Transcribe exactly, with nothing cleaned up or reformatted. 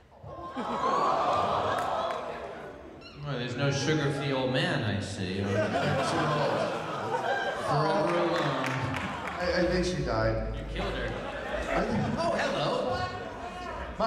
Well, there's no sugar for the old man, I see. Forever alone. I, I think she died. You killed her. I think, oh, hello.